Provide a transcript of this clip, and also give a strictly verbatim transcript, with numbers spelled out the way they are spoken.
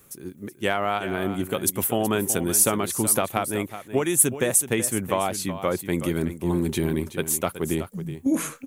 Yarra, and, and you've got this performance, and there's so much cool stuff happening. What is the best piece of advice you've both been given along the journey that stuck with you? Oof.